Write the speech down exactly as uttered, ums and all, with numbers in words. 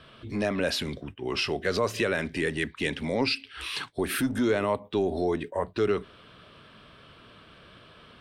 Nem leszünk utolsók. Ez azt jelenti egyébként most, hogy függően attól, hogy a török